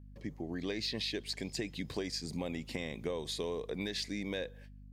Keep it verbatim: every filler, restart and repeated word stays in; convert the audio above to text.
People, relationships can take you places money can't go. So initially met